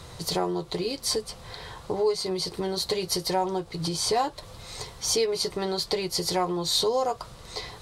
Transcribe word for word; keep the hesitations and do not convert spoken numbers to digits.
равно тридцать. восемьдесят минус тридцать равно пятьдесят. семьдесят минус тридцать равно сорок.